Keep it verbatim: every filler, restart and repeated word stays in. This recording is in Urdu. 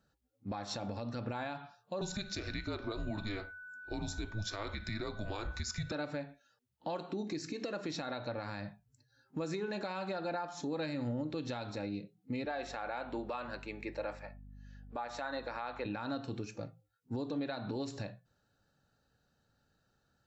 بادشاہ بہت گھبرایا اور اس کے چہرے کا رنگ اڑ گیا اور اس نے پوچھا کہ تیرا گمان کس کی طرف ہے اور تو کس کی طرف اشارہ کر رہا ہے؟ وزیر نے کہا کہ اگر آپ سو رہے ہوں تو جاگ جائیے، میرا اشارہ دوبان حکیم کی طرف ہے۔ بادشاہ نے کہا کہ لعنت ہو تجھ پر، وہ تو میرا دوست ہے۔